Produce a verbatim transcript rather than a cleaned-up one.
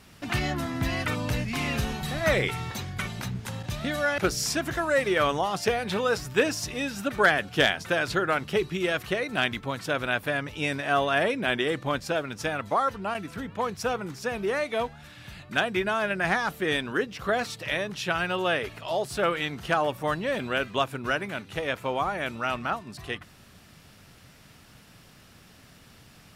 Hey, here at Pacifica Radio in Los Angeles, this is the BradCast, as heard on K P F K ninety point seven F M in L A, ninety-eight point seven in Santa Barbara, ninety-three point seven in San Diego, ninety-nine point five in Ridgecrest and China Lake. Also in California, in Red Bluff and Redding on K F O I and Round Mountains K.